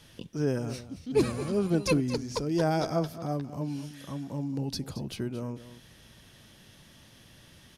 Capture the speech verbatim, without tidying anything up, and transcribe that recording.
Yeah, yeah, it would have been too easy. So yeah, I've, I'm, I'm, I'm, I'm multicultural. Um,